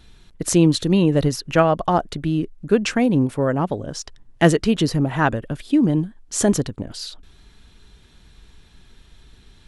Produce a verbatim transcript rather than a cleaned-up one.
It seems to me that his job ought to be good training for a novelist, as it teaches him a habit of human sensitiveness.